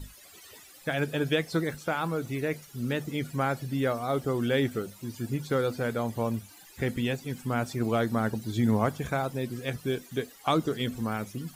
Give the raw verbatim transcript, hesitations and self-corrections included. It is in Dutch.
Ja, en het, en het werkt dus ook echt samen direct met de informatie die jouw auto levert. Dus het is niet zo dat zij dan van G P S-informatie gebruik maken om te zien hoe hard je gaat. Nee, het is echt de, de auto-informatie.